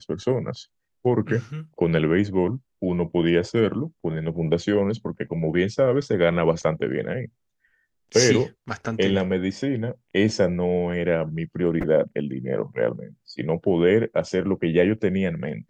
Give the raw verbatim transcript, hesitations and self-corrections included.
personas, porque Ujú. con el béisbol uno podía hacerlo poniendo fundaciones, porque como bien sabes, se gana bastante bien ahí. Sí, Pero bastante en la bien. medicina, esa no era mi prioridad, el dinero realmente, sino poder hacer lo que ya yo tenía en mente.